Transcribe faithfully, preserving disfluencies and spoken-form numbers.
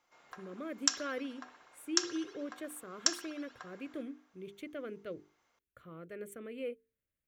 मम अधिकारी C E ओ च साहसेन खादितुं निश्चितवन्तौ। खादनसमये